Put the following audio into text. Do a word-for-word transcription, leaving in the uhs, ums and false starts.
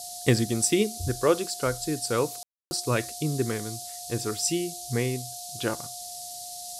As you can see, the project structure itself is like in the maven, S R C, main, Java.